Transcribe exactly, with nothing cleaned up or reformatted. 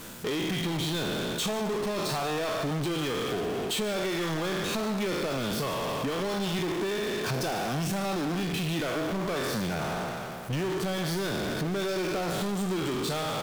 에이피통신은 처음부터 잘해야 본전이었고 최악의 경우엔 파국이었다면서 영원히 기록될 가장 이상한 올림픽이라고 평가했습니다. 뉴욕타임스는 금메달을 딴 선수들조차